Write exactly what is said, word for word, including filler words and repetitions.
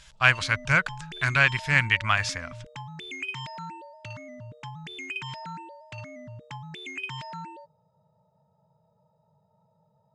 I was attacked and I defended myself.